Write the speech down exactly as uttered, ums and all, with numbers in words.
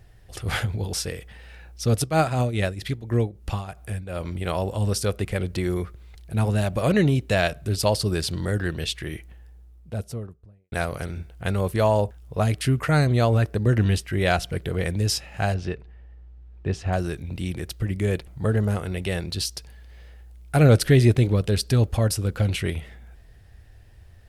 we'll say. So it's about how, yeah, these people grow pot and, um, you know, all, all the stuff they kind of do and all that. But underneath that, there's also this murder mystery that's sort of playing out. And I know if y'all like true crime, y'all like the murder mystery aspect of it. And this has it. This has it indeed. It's pretty good. Murder Mountain, again, just, I don't know. It's crazy to think about. There's still parts of the country